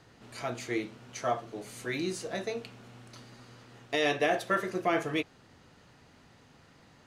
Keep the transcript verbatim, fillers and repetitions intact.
country tropical freeze, I think. And that's perfectly fine for me.